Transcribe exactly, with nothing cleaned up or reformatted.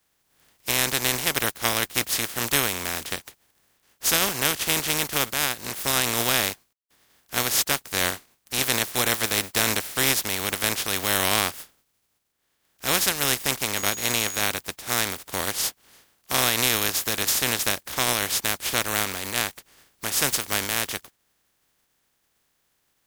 And an inhibitor collar keeps you from doing magic. So, no changing into a bat and flying away. I was stuck there, even if whatever they'd done to freeze me would eventually wear off. I wasn't really thinking about any of that at the time, of course. All I knew is that as soon as that collar snapped shut around my neck, my sense of my magic